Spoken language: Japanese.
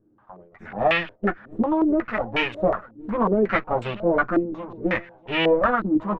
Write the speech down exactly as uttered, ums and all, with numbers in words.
思いますね。で、その中でさ、今内閣改造と役員人事で、えー、新たに一番